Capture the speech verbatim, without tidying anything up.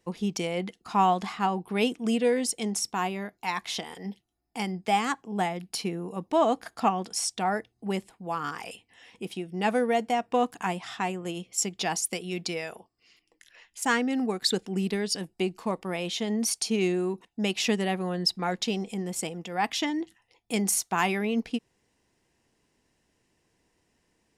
he did called How Great Leaders Inspire Action. And that led to a book called Start With Why. If you've never read that book, I highly suggest that you do. Simon works with leaders of big corporations to make sure that everyone's marching in the same direction, inspiring people.